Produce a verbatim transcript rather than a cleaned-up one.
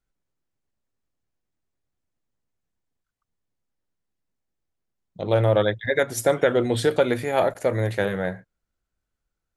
الله ينور عليك، انت تستمتع بالموسيقى اللي فيها اكتر من الكلمات.